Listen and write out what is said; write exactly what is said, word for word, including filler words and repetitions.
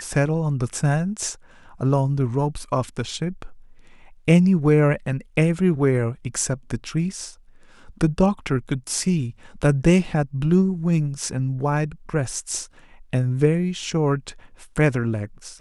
settle on the sands along the ropes of the ship, anywhere and everywhere except the trees, the doctor could see that they had blue wings and wide breasts and very short feather legs.